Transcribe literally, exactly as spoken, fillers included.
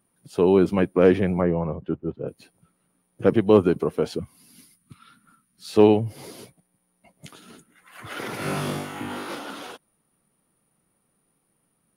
So it's my pleasure and my honor to do that. Happy birthday, Professor. So,